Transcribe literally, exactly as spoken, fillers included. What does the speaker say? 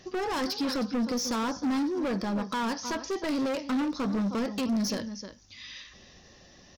पर आज की खबरों के साथ मैं हूं वर्दा वकार। सबसे पहले अहम खबरों पर एक नजर।